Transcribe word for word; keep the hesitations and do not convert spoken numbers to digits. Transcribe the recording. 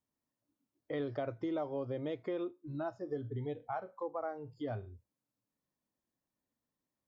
El cartílago de Meckel nace del primer arco branquial.